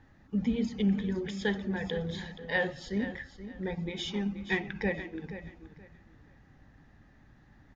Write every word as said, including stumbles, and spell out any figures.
These include such metals as zinc, magnesium, and cadmium.